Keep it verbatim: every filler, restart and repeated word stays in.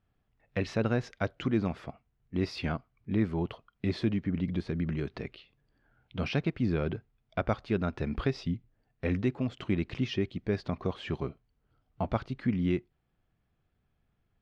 Elle s'adresse à tous les enfants, les siens, les vôtres et ceux du public de sa bibliothèque. Dans chaque épisode, à partir d'un thème précis, elle déconstruit les clichés qui pèsent encore sur eux. En particulier,